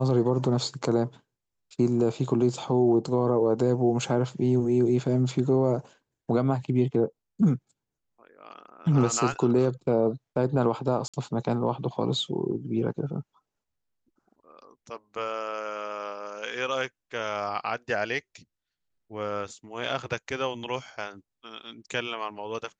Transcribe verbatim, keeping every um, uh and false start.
نظري برضو نفس الكلام. في ال... في كلية حقوق وتجارة وآداب ومش عارف ايه وايه وايه، فاهم؟ في جوه مجمع كبير كده. أيوة، انا بس انا الكلية بتا... بتاعتنا لوحدها أصلا في مكان لوحده خالص وكبيرة كده، فاهم؟ طب آه، ايه رأيك آه، اعدي عليك واسمه ايه اخدك كده ونروح آه، نتكلم عن الموضوع ده في